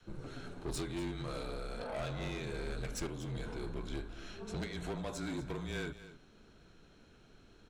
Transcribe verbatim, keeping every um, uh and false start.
pod jakým ani nechci rozumět, jo, protože samé informace je pro mě